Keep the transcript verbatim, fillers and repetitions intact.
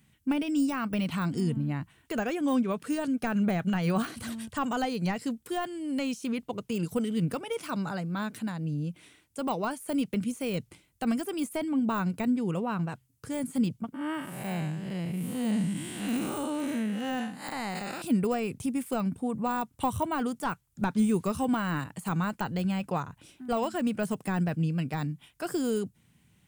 ไม่ได้นิยามไปในทางอื่นอย่างเงี้ยแต่ก็ยังงงอยู่ว่าเพื่อนกันแบบไหนวะทำอะไรอย่างเงี้ยคือเพื่อนในชีวิตปกติหรือคนอื่นๆก็ไม่ได้ทำอะไรมากขนาดนี้จะบอกว่าสนิทเป็นพิเศษแต่มันก็จะมีเส้นบางๆกันอยู่ระหว่างแบบเพื่อนสนิทมากเห็นด้วยที่พี่เฟืองพูดว่าพอเข้ามารู้จักแบบอยู่ๆก็เข้ามาสามารถตัดได้ง่ายกว่าเราก็เคยมีประสบการณ์แบบนี้เหมือนกันก็คือ